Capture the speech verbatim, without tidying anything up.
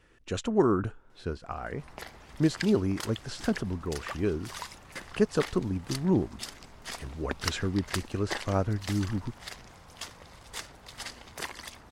"Just a word," says I. Miss Neelie, like the sensible girl she is, gets up to leave the room. And what does her ridiculous father do?